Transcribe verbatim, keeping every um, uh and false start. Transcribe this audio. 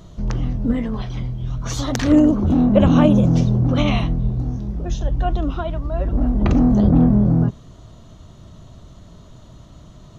Murder weapon. What's that do? Gotta hide it. Where? Where should I goddamn hide a murder weapon?